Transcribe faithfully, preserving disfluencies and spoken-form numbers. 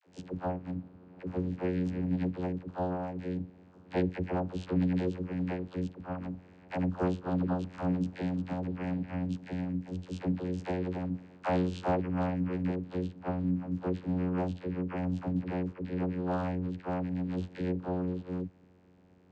And of course, I'm about time stand all the ground and stand just to simply say to them, I was driving around in this big fun, unfortunately arrested again from today for D W I was driving in this vehicle.